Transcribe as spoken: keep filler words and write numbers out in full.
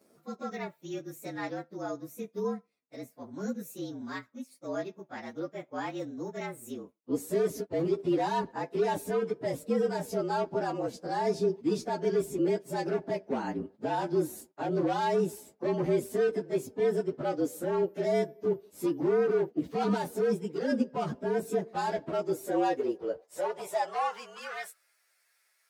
fotografia do cenário atual do setor, transformando-se em um marco histórico para a agropecuária no Brasil. O censo permitirá a criação de pesquisa nacional por amostragem de estabelecimentos agropecuários, dados anuais como receita, despesa de produção, crédito, seguro, informações de grande importância para a produção agrícola. São dezenove mil